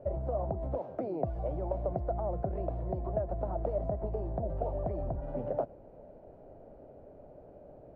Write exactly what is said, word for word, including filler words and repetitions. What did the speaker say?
Erit saa mut stoppiin. Ei oo lottomista algoritmiin, kun näytät vähän verset, niin ei tuu floppiin. Minkä takia?